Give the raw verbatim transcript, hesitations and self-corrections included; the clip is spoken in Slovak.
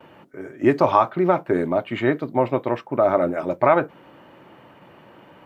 je to háklivá téma, čiže je to možno trošku na hrane, ale práve